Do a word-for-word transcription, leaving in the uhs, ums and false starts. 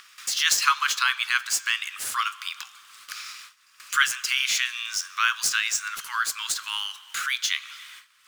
It's just how much time you'd have to spend in front of people. Presentations and Bible studies, and then, of course, most of all, preaching.